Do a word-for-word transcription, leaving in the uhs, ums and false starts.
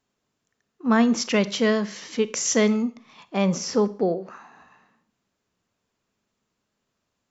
Mind Stretcher Frixion and So Pho